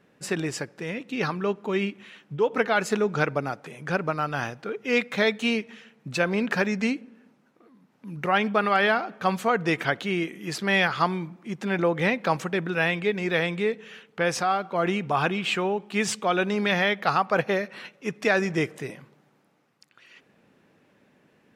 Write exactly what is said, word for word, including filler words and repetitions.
से ले सकते हैं कि हम लोग कोई दो प्रकार से लोग घर बनाते हैं. घर बनाना है तो एक है कि जमीन खरीदी, ड्राइंग बनवाया, कंफर्ट देखा कि इसमें हम इतने लोग हैं, कंफर्टेबल रहेंगे नहीं रहेंगे, पैसा कौड़ी, बाहरी शो, किस कॉलोनी में है, कहाँ पर है, इत्यादि देखते हैं.